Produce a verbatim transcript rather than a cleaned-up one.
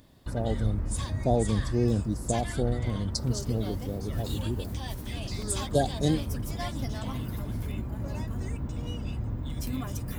follow them, follow them through, and be thoughtful and intentional with, uh, with how we do that. Yeah, and